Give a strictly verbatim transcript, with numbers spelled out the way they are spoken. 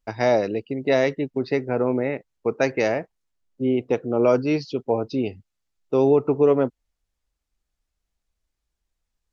है, लेकिन क्या है कि कुछ एक घरों में होता क्या है कि टेक्नोलॉजीज जो पहुंची है तो वो टुकड़ों में